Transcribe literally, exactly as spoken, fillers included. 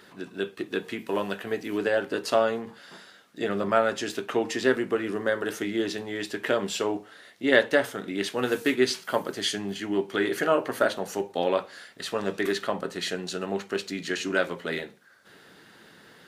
The, the, the people on the committee were there at the time, you know, the managers, the coaches, everybody remembered it for years and years to come. So yeah, definitely, it's one of the biggest competitions you will play. If you're not a professional footballer, it's one of the biggest competitions and the most prestigious you'll ever play in.